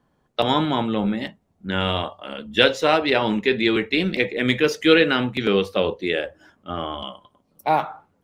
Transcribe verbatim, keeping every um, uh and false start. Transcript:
तमाम मामलों में जज साहब या उनके दिए हुए टीम एक एमिकस क्यूरे नाम की व्यवस्था होती है। आ,